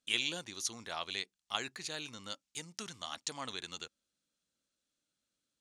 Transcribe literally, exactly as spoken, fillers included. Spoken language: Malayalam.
എല്ലാ ദിവസവും രാവിലെ അഴുക്കുചാലിൽ നിന്ന് എന്തൊരു നാറ്റമാണ് വരുന്നത്.